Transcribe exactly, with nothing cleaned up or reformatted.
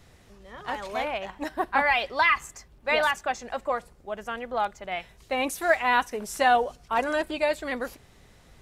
No, okay. I like that. All right, last, very yes. last question. Of course, what is on your blog today? Thanks for asking. So, I don't know if you guys remember